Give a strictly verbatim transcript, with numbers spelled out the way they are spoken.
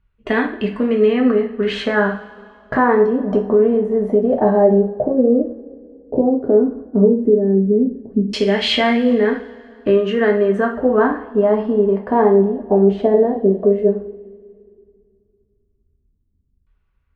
ikumi n'emwe buri shaaha kandi diguri ziri ahari ikumi kwonka ahu ziraze kuhikira shaaha ina enjura neeza kuba yahiire kandi omushana nigujwa.